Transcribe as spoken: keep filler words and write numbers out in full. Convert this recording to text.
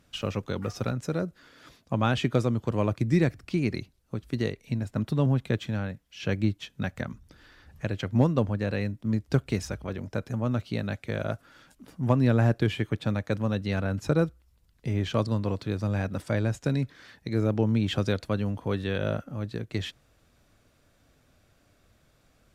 sokkal jobb lesz a rendszered. A másik az, amikor valaki direkt kéri, hogy figyelj, én ezt nem tudom, hogy kell csinálni, segíts nekem. Erre csak mondom, hogy erre én, mi tök készek vagyunk. Tehát vannak ilyenek, van ilyen lehetőség, hogyha neked van egy ilyen rendszered, és azt gondolod, hogy ezen lehetne fejleszteni. Igazából mi is azért vagyunk, hogy, hogy kés